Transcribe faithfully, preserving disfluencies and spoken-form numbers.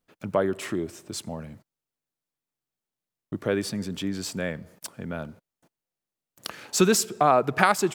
and by your truth this morning. We pray these things in Jesus' name. Amen. So this, uh, the passage